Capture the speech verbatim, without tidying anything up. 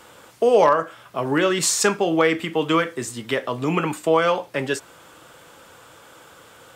Or a really simple way people do it is you get aluminum foil and just